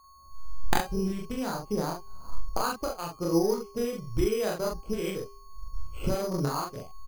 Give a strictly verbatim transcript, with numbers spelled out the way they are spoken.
एथलीटें आखेआ अस आक्रोश ते बेअदब खेड शर्मनाक है।